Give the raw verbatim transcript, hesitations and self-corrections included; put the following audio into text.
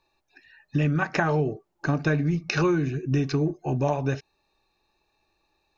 Les maquereaux, quant à lui, creusent des trous au bord des fenêtres.